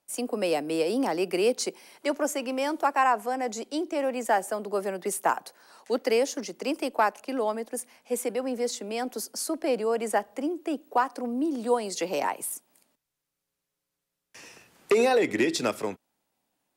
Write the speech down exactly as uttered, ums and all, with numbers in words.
quinhentos e sessenta e seis, em Alegrete, deu prosseguimento à caravana de interiorização do governo do estado. O trecho de trinta e quatro quilômetros recebeu investimentos superiores a trinta e quatro milhões de reais. Em Alegrete, na fronteira